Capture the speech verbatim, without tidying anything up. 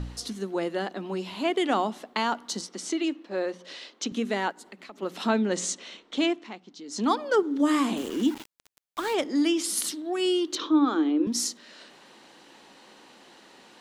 of the weather, and we headed off out to the city of Perth to give out a couple of homeless care packages. And on the way, I at least three times